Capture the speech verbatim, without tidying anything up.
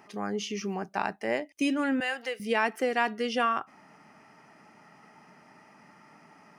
patru ani și jumătate, stilul meu de viață era deja